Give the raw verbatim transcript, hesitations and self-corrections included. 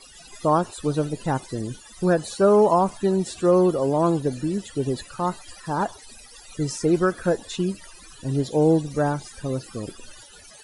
thoughts was of the captain, who had so often strode along the beach with his cocked hat, his saber-cut cheek, and his old brass telescope.